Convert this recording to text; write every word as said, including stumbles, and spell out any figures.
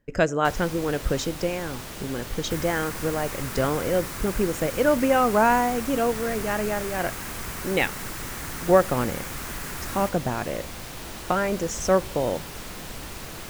Because a lot of times we want to push it down. We want to push it down. We're like, don't, it'll, some people say, it'll be all right, get over it, yada, yada, yada. No. Work on it. Talk about it. Find a circle